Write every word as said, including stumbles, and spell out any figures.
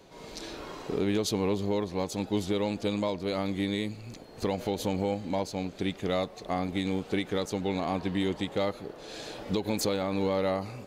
Videl som rozhovor s Lácom Kuzderom, ten mal dve angíny, tromfol som ho, mal som trikrát angínu, trikrát som bol na antibiotikách do konca januára.